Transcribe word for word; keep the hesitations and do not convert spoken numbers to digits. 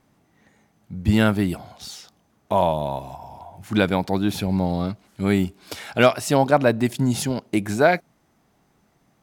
Bienveillance. Oh, vous l'avez entendu sûrement, hein? Oui. Alors, si on regarde la définition exacte,